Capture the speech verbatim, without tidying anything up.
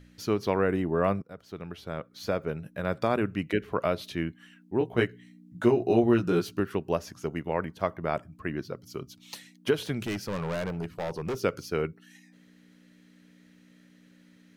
episodes already. We're on episode number seven, and I thought it would be good for us to, real quick, go over the spiritual blessings that we've already talked about in previous episodes, just in case someone randomly falls on this episode.